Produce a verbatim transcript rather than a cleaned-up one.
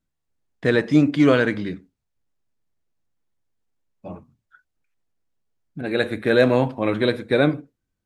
ثلاثين كيلو على رجليه. اه انا جاي لك في الكلام اهو، وانا مش جاي لك في الكلام.